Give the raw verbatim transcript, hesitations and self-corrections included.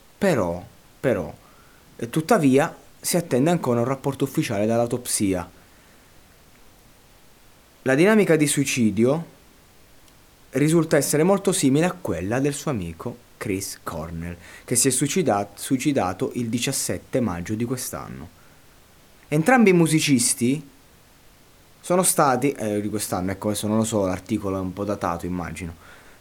Però, però, e tuttavia, si attende ancora un rapporto ufficiale dall'autopsia. La dinamica di suicidio risulta essere molto simile a quella del suo amico Chris Cornell, che si è suicidato, suicidato il diciassette maggio di quest'anno. Entrambi i musicisti sono stati, eh, di quest'anno, ecco, adesso non lo so, l'articolo è un po' datato, immagino,